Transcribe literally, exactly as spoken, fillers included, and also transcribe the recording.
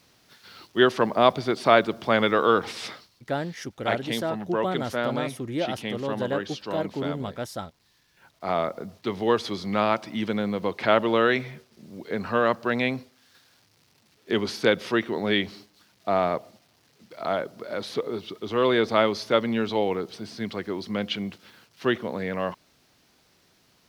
We are from opposite sides of planet Earth. I came from a broken family. She came from a very strong family. Uh, divorce was not even in the vocabulary in her upbringing. It was said frequently. Uh, I, as, as early as I was seven years old, it, it seems like it was mentioned frequently in our